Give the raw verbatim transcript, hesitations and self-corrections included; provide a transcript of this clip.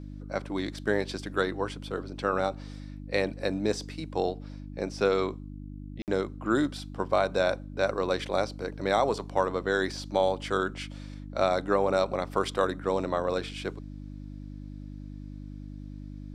after we experience just a great worship service and turn around and, and miss people. And so, you know, groups provide that that relational aspect. I mean, I was a part of a very small church uh, growing up when I first started growing in my relationship with